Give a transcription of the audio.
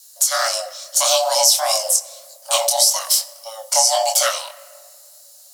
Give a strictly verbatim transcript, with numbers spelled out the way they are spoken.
time to hang with his friends and do stuff. Because you're going to be tired.